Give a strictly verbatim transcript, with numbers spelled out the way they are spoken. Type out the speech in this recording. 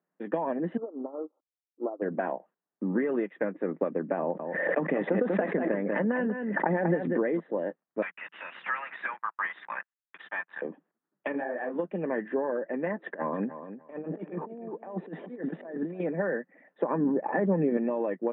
is gone. And this is a no leather belt. Really expensive leather belt. Okay, so that's the second thing. And then I have this bracelet. Like, it's a sterling silver bracelet. Expensive. And I, I look into my drawer, and that's gone. And I'm thinking, who else is here besides me and her? So I'm, I don't even know, like, what